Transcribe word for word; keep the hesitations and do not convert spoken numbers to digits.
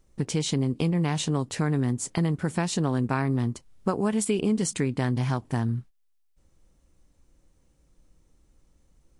petition in international tournaments and in professional environment, but what has the industry done to help them?